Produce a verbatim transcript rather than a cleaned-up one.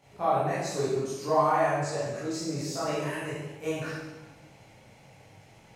Part of next week looks dry and increasingly sunny and in